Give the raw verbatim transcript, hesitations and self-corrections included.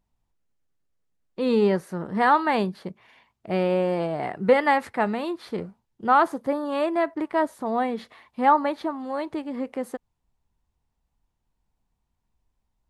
Isso, realmente. É, beneficamente, nossa, tem N aplicações. Realmente é muito enriquecedor.